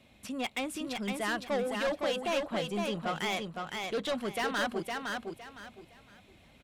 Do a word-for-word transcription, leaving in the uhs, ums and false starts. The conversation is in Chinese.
青年安心成家购物优惠贷款精进方案，由政府加码补加码补加码补加码。